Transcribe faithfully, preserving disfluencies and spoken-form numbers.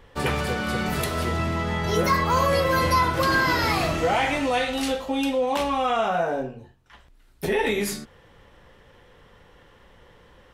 He's the only one that won! Dragon Lightning McQueen won! Pitties?